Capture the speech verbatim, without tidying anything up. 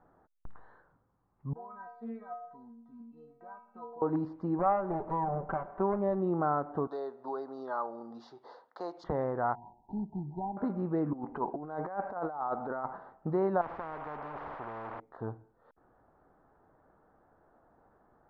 Buonasera a tutti, Il gatto con gli stivali è un cartone animato del duemilaundici che c'era Titi Zampi di Veluto, una gatta ladra della saga di Shrek.